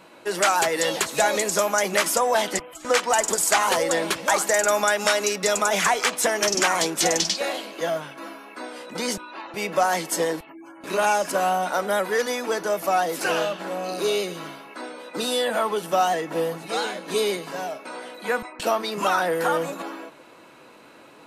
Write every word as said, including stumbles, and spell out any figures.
is riding. Diamonds on my neck, so wet it look like Poseidon. I stand on my money, then my height it turn to nine ten. Yeah, these be biting. Grata, I'm not really with the fighting. Yeah, me and her was vibing. Yeah, your call me Myron.